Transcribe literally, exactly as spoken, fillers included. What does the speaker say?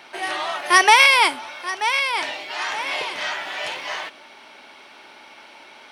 Amén. Amén.